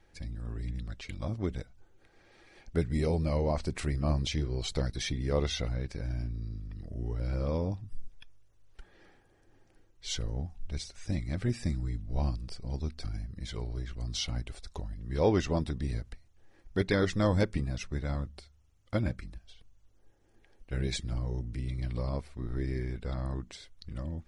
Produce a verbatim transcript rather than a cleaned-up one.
then you're really much in love with it. But we all know after three months you will start to see the other side, and, well, so that's the thing. Everything we want all the time is always one side of the coin. We always want to be happy. But there's no happiness without unhappiness. There is no being in love without, you know,